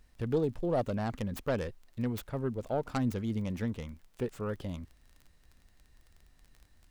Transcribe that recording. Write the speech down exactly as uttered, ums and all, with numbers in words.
So Billy pulled out the napkin and spread it, and it was covered with all kinds of eating and drinking, fit for a king.